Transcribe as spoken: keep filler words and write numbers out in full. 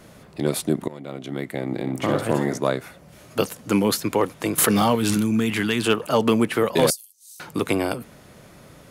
you know, Snoop going down to Jamaica and, and transforming right. his life. But the most important thing for now is the new Major Lazer album, which we're yeah. also looking at.